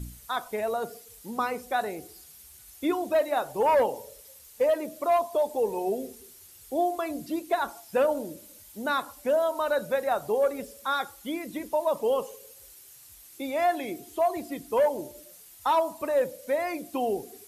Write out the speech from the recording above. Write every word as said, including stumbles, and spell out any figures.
aquelas mais carentes. E o vereador, ele protocolou uma indicação na Câmara de Vereadores aqui de Paulo Afonso. E ele solicitou ao prefeito